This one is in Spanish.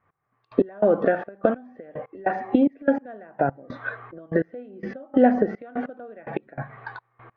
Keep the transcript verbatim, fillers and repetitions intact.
La otra fue conocer las Islas Galápagos, donde se hizo la sesión fotográfica.